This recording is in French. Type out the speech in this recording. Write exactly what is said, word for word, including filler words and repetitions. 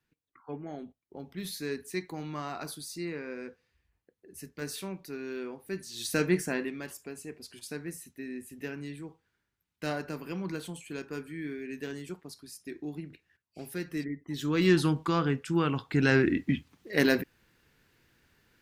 Vraiment, en en plus, euh, tu sais, quand on m'a associé euh, cette patiente, euh, en fait, je savais que ça allait mal se passer parce que je savais que c'était ces derniers jours. T'as, t'as vraiment de la chance que tu l'as pas vue euh, les derniers jours parce que c'était horrible. En fait, elle était joyeuse encore et tout, alors qu'elle avait, eu- elle avait